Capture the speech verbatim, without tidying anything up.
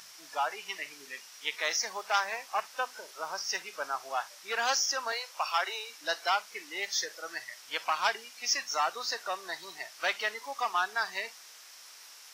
गाड़ी ही नहीं मिलेगी। ये कैसे होता है, अब तक रहस्य ही बना हुआ है। ये रहस्यमय पहाड़ी लद्दाख के लेह क्षेत्र में है। ये पहाड़ी किसी जादू से कम नहीं है। वैज्ञानिकों का मानना है